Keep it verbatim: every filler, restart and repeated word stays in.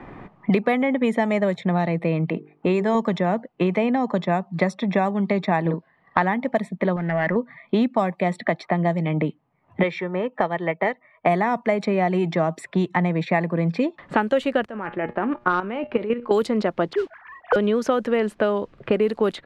Dependent visa మీద వచ్చిన వారైతే ఏంటి, ఏదో ఒక జాబ్, ఏదైనా ఒక జాబ్, జస్ట్ జాబ్ ఉంటే చాలు, అలాంటి పరిస్థితిలో ఉన్నవారు ఈ పాడ్కాస్ట్ ఖచ్చితంగా వినండి. రెజ్యూమే, కవర్ లెటర్ ఎలా అప్లై చేయాలి జాబ్స్కి అనే విషయాల గురించి సంతోషి గారితో మాట్లాడతాం. ఆమె కెరీర్ కోచ్ అని చెప్పొచ్చు. So new south వేల్స్తో career coach